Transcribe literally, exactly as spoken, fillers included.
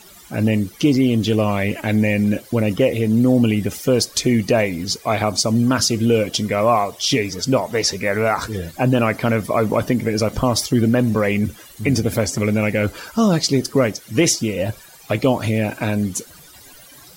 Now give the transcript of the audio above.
and then giddy in July. And then when I get here, normally the first two days, I have some massive lurch and go, oh, Jesus, not this again. Yeah. And then I kind of, I, I think of it as I pass through the membrane mm. into the festival, and then I go, oh, actually, it's great. This year, I got here and